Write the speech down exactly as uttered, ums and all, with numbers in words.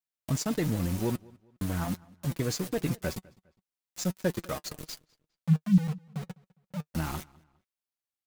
On Sunday morning, we'll come round and give us a wedding present. Some photographs of us. Now,